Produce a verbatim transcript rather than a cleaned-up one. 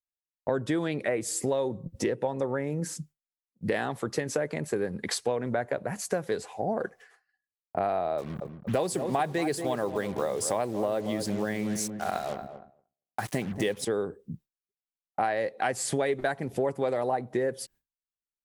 or doing a slow dip on the rings down for ten seconds and then exploding back up. That stuff is hard. Um, those are my biggest one are ring rows. So I love using rings. Uh, I think dips are, I, I sway back and forth whether I like dips.